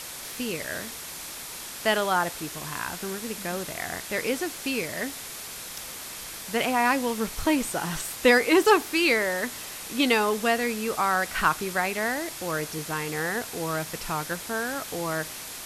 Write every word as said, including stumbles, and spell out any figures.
fear that a lot of people have, and we're going to go there. There is a fear that A I will replace us. There is a fear, you know, whether you are a copywriter or a designer or a photographer or